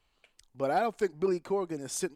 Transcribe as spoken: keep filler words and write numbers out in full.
But I don't think Billy Corgan is sitting